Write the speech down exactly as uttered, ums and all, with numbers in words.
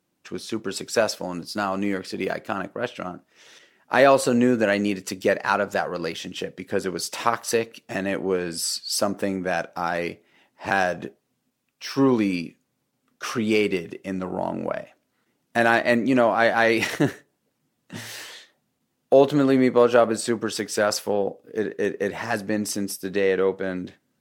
which was super successful, and it's now a New York City iconic restaurant. I also knew that I needed to get out of that relationship because it was toxic, and it was something that I had truly created in the wrong way. And I, and you know, I, I ultimately Meatball Shop is super successful. It, it, it has been since the day it opened.